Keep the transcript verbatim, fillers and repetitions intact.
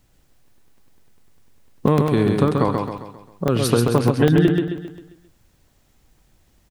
Ok, d'accord. Ah, je savais pas ça. Mais lui,